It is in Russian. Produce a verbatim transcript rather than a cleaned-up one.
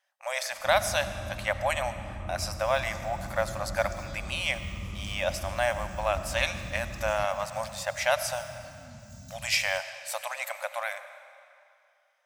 Мы, если вкратце, как я понял, создавали его как раз в разгар пандемии, и основная его была цель – это возможность общаться, будучи сотрудником, который